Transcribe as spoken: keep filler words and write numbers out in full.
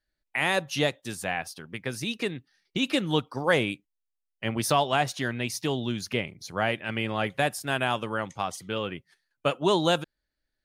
abject disaster because he can he can look great, and we saw it last year, and they still lose games, right? I mean, like, that's not out of the realm possibility. But Will Levis